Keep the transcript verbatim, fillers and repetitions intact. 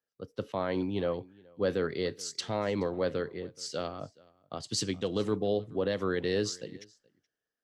Let's define, you know, whether it's time or whether it's uh, a specific deliverable, whatever it is that you're